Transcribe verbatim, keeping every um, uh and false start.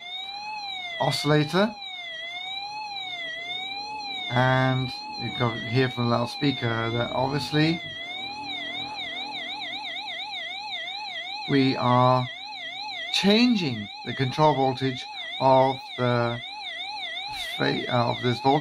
oscillator, and you can hear from the loudspeaker that obviously we are changing the control voltage of the of this voltage